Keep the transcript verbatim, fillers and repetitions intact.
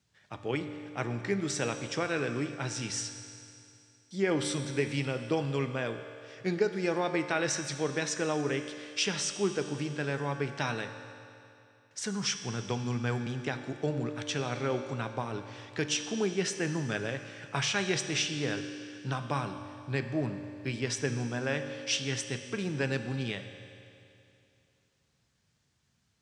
Apoi, aruncându-se la picioarele lui, a zis: Eu sunt de vină, Domnul meu, îngăduie roabei tale să-ți vorbească la urechi și ascultă cuvintele roabei tale. Să nu-și pună Domnul meu mintea cu omul acela rău, cu Nabal, căci cum îi este numele, așa este și el. Nabal, nebun, îi este numele și este plin de nebunie.